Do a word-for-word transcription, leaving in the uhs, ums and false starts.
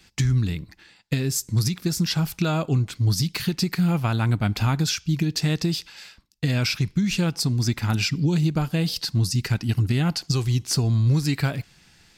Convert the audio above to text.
Dümling. Er ist Musikwissenschaftler und Musikkritiker, war lange beim Tagesspiegel tätig. Er schrieb Bücher zum musikalischen Urheberrecht, Musik hat ihren Wert, sowie zum Musiker